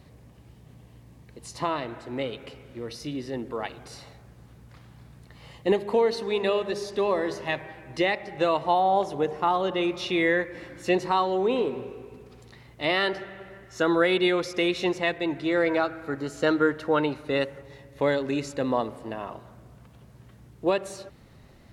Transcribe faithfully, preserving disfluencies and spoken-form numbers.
It's time to make your season bright. And of course, we know the stores have decked the halls with holiday cheer since Halloween. And some radio stations have been gearing up for December twenty-fifth for at least a month now. What's